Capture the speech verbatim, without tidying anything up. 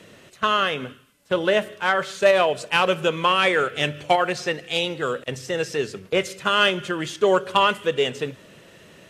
time to lift ourselves out of the mire and partisan anger and cynicism. It's time to restore confidence and